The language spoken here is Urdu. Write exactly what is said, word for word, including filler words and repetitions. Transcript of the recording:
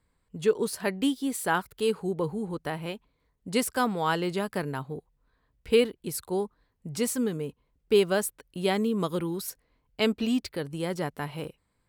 جو اس ہڈی کی ساخت کے ہو بہو ہوتا ہے جس کا معالجہ کرنا ہو پھر اس کو جسم میں پیوست یعنی مغروس امپلیٹ کر دیا جاتا ہے ۔